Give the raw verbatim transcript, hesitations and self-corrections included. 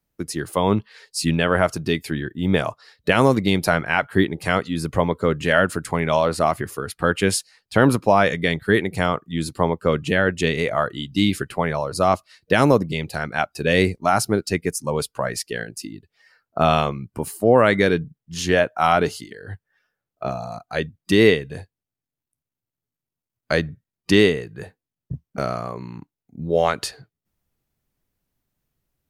to your phone, so you never have to dig through your email. Download the Game Time app, create an account, use the promo code Jared for twenty dollars off your first purchase. Terms apply. Again, create an account, use the promo code Jared, J A R E D, for twenty dollars off. Download the Game Time app today. Last minute tickets, lowest price guaranteed. Um, before I get a jet out of here, uh, I did, I did um, want